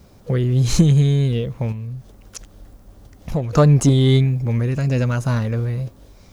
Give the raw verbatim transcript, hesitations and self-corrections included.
โอ้ยพี่ผมผมโทษจริงผมไม่ได้ตั้งใจจะมาสายเลย